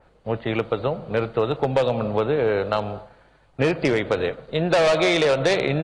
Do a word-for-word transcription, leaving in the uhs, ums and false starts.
மூச்சு இழுப்பதும் நிறுத்துவது கும்பகம் என்பது நாம் நிறுத்தி வைப்பது. இந்த வகையிலே வந்து